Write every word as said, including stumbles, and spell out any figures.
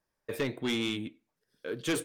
I think we, just